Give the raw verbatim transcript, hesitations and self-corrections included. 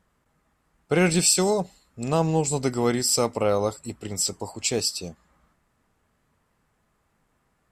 Прежде всего, нам нужно договориться о правилах и принципах участия.